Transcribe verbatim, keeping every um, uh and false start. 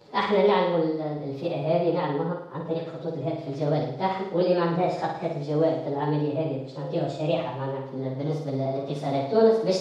احنا نعلموا الفئه هذه نعلموها عن طريق خطوط الهاتف الجوال بتاعهم، واللي ما عندهاش خط هاتف جوال في العمليه هذه باش نعطيوها شريحه معنا بالنسبه لاتصالات تونس باش